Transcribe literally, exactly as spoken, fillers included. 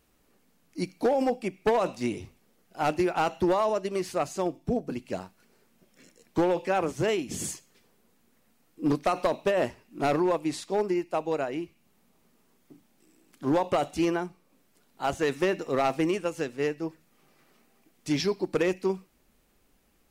E como que pode a, a atual administração pública colocar leis no Tatuapé, na rua Visconde de Itaboraí, Rua Platina, Azevedo, Avenida Azevedo, Tijuco Preto,